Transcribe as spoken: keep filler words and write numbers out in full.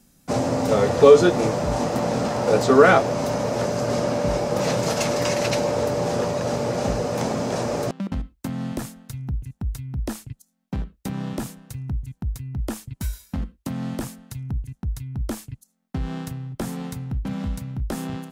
Uh, close it, and that's a wrap.